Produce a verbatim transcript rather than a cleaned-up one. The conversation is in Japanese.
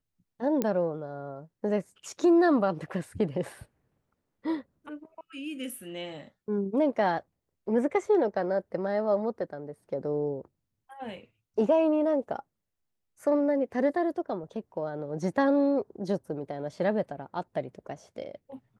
なんだろうな。でチキン南蛮とか好きです。すごいいいですね。うん、なんか、難しいのかなって前は思ってたんですけど、はい。意外になんか、そんなにタルタルとかも結構あの、時短術みたいな調べたらあったりとかして、